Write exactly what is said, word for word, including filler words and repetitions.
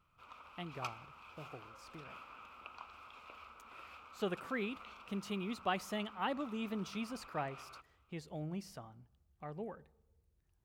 and God the Holy Spirit. So the creed continues by saying, I believe in Jesus Christ, his only Son, our Lord.